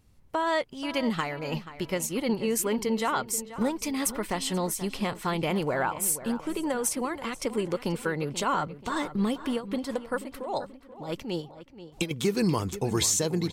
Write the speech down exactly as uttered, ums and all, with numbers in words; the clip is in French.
But you didn't hire me because you didn't use LinkedIn Jobs. LinkedIn has professionals you can't find anywhere else, including those who aren't actively looking for a new job, but might be open to the perfect role, like me. In a given month, over seventy